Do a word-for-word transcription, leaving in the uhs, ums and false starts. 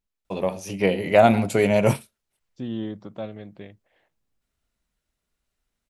otros, así que ganan mucho dinero. Sí, totalmente.